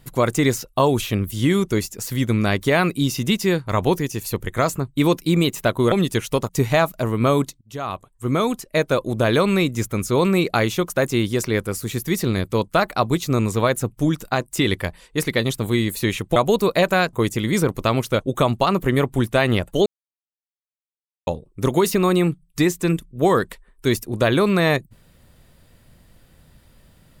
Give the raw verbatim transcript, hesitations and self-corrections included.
в квартире с Ocean View, то есть с видом на океан, и сидите, работаете, все прекрасно. И вот иметь такую, помните, что-то to have a remote job. Remote — это удаленный, дистанционный, а еще, кстати, если это существительное, то так обычно называется пульт от телека. Если, конечно, вы все еще по работу, это такой телевизор, потому что у компа, например, пульта нет. Другой синоним — distant work, то есть удаленная